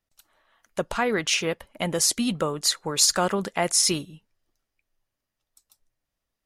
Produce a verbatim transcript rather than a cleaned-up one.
The pirate ship and the speedboats were scuttled at sea.